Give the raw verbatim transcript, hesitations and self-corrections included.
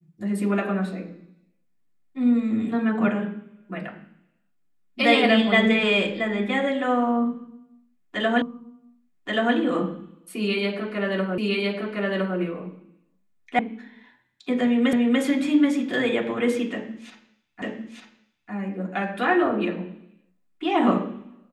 No sé si vos la conocéis. Mm, no me acuerdo. Bueno, De ella era ahí la muy... de la de allá de los de los ol- de los olivos. Sí, ella creo que era de los olivos. Sí, ella creo que era de los olivos. Yo también me, también me sé un chismecito de ella, pobrecita. Ay, Dios. ¿Actual o viejo? Viejo.